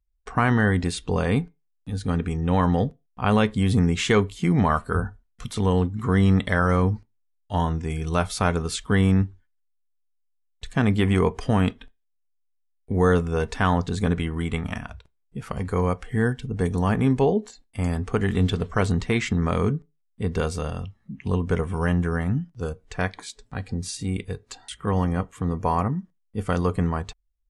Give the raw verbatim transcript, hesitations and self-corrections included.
primary display is going to be normal. I like using the show queue marker. Puts a little green arrow on the left side of the screen to kind of give you a point where the talent is going to be reading at. If I go up here to the big lightning bolt and put it into the presentation mode, it does a little bit of rendering. The text, I can see it scrolling up from the bottom. If I look in my